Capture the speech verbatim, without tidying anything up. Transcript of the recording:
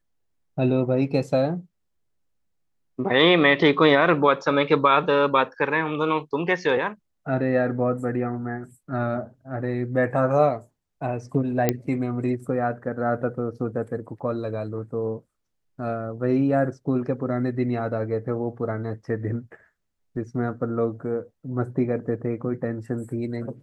Hello भाई, कैसा है? भाई मैं ठीक हूँ यार। बहुत समय के बाद अ, बात कर रहे हैं हम दोनों। तुम कैसे हो यार? अरे यार, बहुत बढ़िया हूँ मैं। अ, अरे बैठा था। अ, स्कूल लाइफ की मेमोरीज को याद कर रहा था तो सोचा तेरे को कॉल लगा लूँ तो अ, वही यार, स्कूल के पुराने दिन याद आ गए थे, वो पुराने अच्छे दिन जिसमें अपन लोग मस्ती करते थे, कोई टेंशन थी नहीं।